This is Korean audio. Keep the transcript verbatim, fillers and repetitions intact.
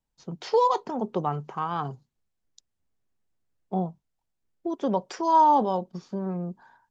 무슨 투어 같은 것도 많다. 어, 호주 막 투어, 막 무슨